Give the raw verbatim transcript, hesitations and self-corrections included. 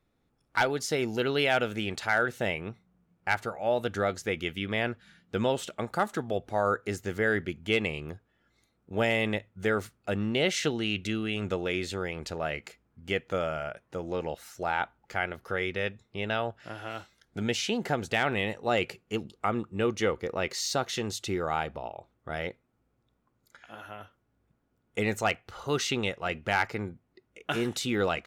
I would say literally out of the entire thing, after all the drugs they give you, man, the most uncomfortable part is the very beginning when they're initially doing the lasering to, like, get the the little flap kind of created, you know? Uh-huh. The machine comes down and it, like, it, I'm no joke, it, like, suctions to your eyeball, right? Uh-huh. And it's, like, pushing it, like, back in, into your, like,